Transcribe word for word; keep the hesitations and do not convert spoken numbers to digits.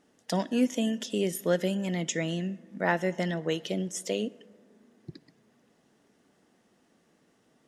Don't you think he is living in a dream rather than a wakened state?